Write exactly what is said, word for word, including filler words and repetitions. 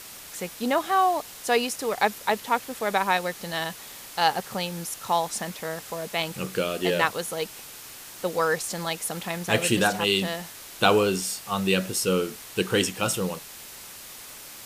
It's like, you know how, so I used to work, I've, I've talked before about how I worked in a, a, a claims call center for a bank. Oh God, yeah. And that was like the worst. And like sometimes I Actually, would just that have made, to... that was on the episode, the crazy customer one.